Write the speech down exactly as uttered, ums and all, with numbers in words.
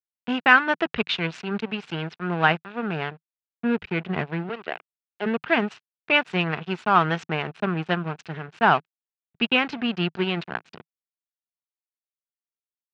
He found that the pictures seemed to be scenes from the life of a man who appeared in every window, and the Prince, fancying that he saw in this man some resemblance to himself, began to be deeply interested.